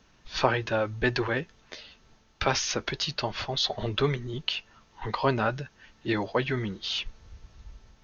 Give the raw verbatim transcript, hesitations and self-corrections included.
Farida Bedwei passe sa petite enfance en Dominique, en Grenade et au Royaume-Uni.